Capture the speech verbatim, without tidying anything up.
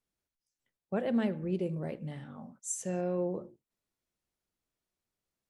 What am I reading right now? So